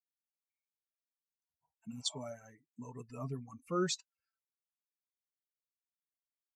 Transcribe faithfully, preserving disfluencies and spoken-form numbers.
And that's why I loaded the other one first.